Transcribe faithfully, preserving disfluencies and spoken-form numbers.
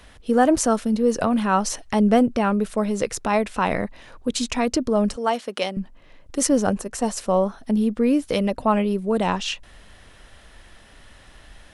He let himself into his own house and bent down before his expired fire, which he tried to blow into life again. This was unsuccessful, and he breathed in a quantity of wood ash.